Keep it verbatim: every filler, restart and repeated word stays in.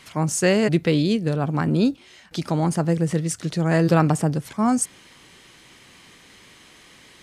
français du pays, de l'Armanie, qui commence avec le service culturel de l'ambassade de France.